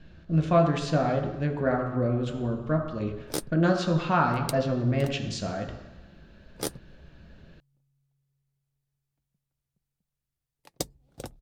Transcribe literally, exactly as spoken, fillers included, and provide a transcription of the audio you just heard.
On the father's side, the ground rose more abruptly, but not so high as on the mansion side.